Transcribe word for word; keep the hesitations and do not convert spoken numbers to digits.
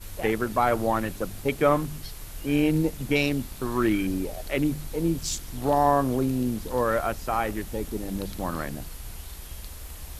favored by one. It's a pick'em in game three. Any any strong leans or a side you're taking in this one right now?